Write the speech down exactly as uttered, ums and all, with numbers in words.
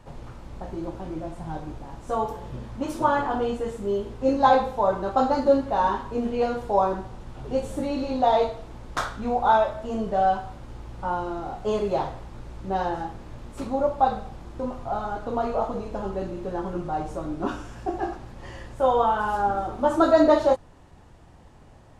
pati yung kanila sa habitat. So, this one amazes me in live form. Na pag nandun ka, in real form, it's really like you are in the uh, area na siguro pag tum uh, tumayo ako dito hanggang dito lang ako ng bison, no? So, uh, mas maganda siya.